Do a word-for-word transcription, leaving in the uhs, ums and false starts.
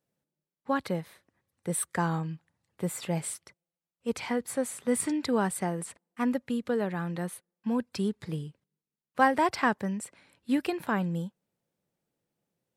What if this calm, this rest, it helps us listen to ourselves and the people around us more deeply? While that happens, you can find me